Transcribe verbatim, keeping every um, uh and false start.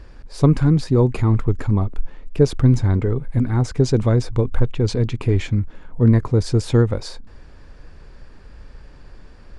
Sometimes the old count would come up, kiss Prince Andrew, and ask his advice about Petya's education or Nicholas's service.